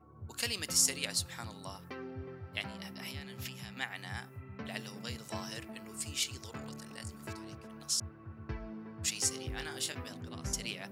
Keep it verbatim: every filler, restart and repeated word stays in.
وكلمة السريعة سبحان الله يعني أحيانا فيها معنى لعله غير ظاهر، إنه في شيء ضرورة لازم يفوت عليك النص، شيء سريع. أنا أشبه القراءة السريعة